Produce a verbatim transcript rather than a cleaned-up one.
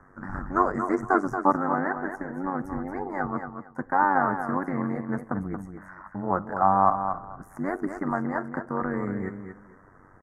Ну, здесь тоже спорный момент, но тем, ну, тем не менее, вот, вот такая теория имеет место быть. Вот. А следующий момент, который